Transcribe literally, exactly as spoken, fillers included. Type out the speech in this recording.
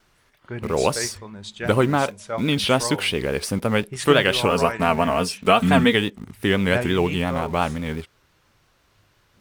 rossz, de hogy már nincs rá szükséged, és szerintem egy főleg egy sorozatnál van az, de akár mm. még egy filmnél, trilógiánál, bárminél is.